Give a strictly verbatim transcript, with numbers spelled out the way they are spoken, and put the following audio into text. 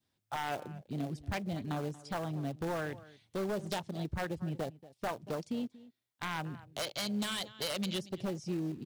uh, you know, was pregnant and I was telling my board, there was definitely part of me that felt guilty. Um, and not, I mean, just because you,